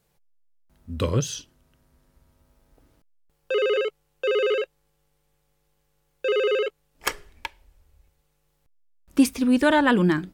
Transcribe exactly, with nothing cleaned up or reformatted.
Dos. Distribuidora La Luna.